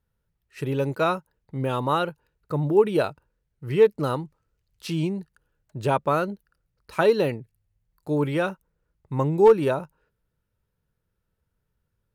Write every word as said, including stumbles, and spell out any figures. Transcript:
Sri Lanka, Myanmar, Cambodia, Vietnam, चीन, Japan, Thailand, Korea, Mongolia